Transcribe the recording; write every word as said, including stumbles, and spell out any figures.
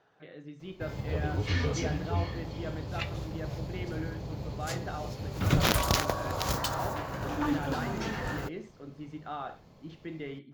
Äh, sie sieht, dass Ja, wir er wussten das wie ja er nicht. drauf ist, wie er mit Sachen wie er Probleme löst und so weiter, auch mit anderen Sachen, äh, auch wenn er alleine mit ihr ist und sie sieht: „Ah, ich bin der